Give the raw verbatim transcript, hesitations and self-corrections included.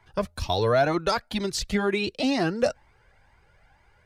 of Colorado Document Security and